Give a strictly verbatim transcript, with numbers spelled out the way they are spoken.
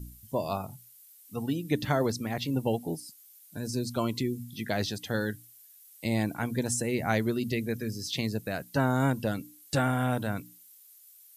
uh, the lead guitar was matching the vocals as it was going to, as you guys just heard. And I'm going to say I really dig that there's this change up that dun, dun, dun, dun.